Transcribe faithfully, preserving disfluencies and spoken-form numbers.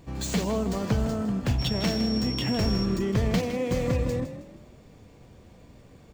Sormadan kendi kendine